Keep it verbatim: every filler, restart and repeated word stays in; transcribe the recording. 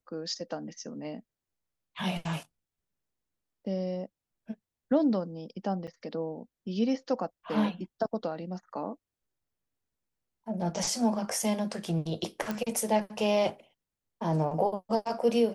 してたんですよね。はいはい。で、ロンドンにいたんですけど、イギリスとかってはい。行ったことありますか？あの、私も学生の時にいっかげつだけ、あの、語学留